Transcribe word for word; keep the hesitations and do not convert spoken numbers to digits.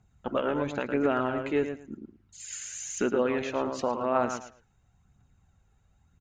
طبقه مشترک زنانی که صدایشان سالها است